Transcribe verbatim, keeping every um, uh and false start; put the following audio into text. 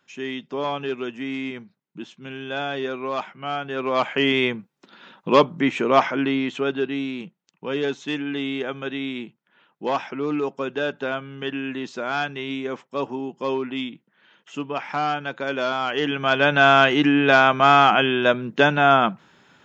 الشيطان الرجيم بسم الله الرحمن الرحيم رب اشرح لي صدري ويسر لي أمري واحلل عقدة من لساني يفقه قولي سبحانك لا علم لنا إلا ما علمتنا